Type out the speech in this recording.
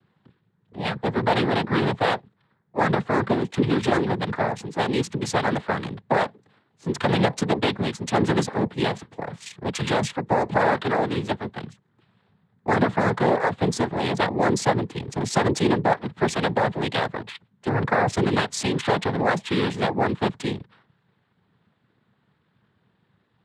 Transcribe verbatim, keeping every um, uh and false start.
One of our goals to reach everyone in class since I used to be someone funny, but since coming up to the big leagues in terms of his O P S plus, which adjusts for ballpark and all these different things. One of our goal offensively is at one seventeen, so seventeen above percent above league average. Dylan Carlson in that same stretch of the last two years is at one fifteen.